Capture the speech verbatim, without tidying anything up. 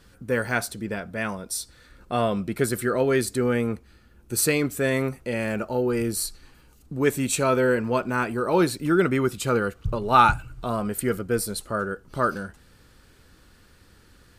there has to be that balance. Um, because if you're always doing the same thing and always with each other and whatnot, you're always, you're going to be with each other a lot. Um, if you have a business partner, partner.